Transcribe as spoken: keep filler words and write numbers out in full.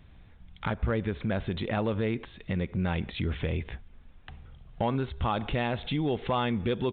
I pray this message elevates and ignites your faith. On this podcast, you will find biblical